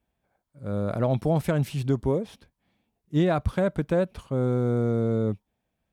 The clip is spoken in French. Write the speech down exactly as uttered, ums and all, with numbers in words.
Euh, alors, on pourra en faire une fiche de poste. Et après, peut-être, euh,